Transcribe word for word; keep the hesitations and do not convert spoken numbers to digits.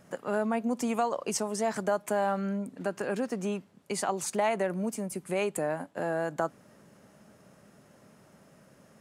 Uh, maar ik moet hier wel iets over zeggen. Dat, um, dat Rutte, die is als leider, moet hij natuurlijk weten uh, dat...